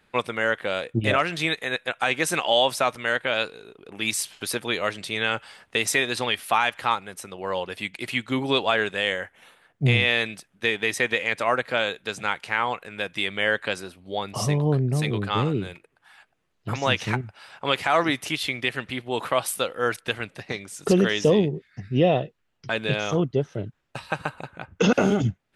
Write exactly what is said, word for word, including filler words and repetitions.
North America. In Yeah. Argentina, and I guess in all of South America, at least specifically Argentina, they say that there's only five continents in the world. If you if you Google it while you're there, Mm. and they they say that Antarctica does not count, and that the Americas is one single Oh, single no way. continent. I'm That's like, how, insane. I'm like, how are we teaching different people across the earth different things? It's Because it's crazy. so, yeah, I it's know. so different.